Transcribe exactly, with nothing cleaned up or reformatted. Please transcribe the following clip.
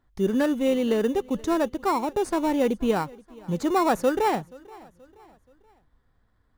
திருநெல்வேலில இருந்து குற்றாலத்துக்கு ஆட்டோ சவாரி அடிப்பியா? நிஜமாவா சொல்ற?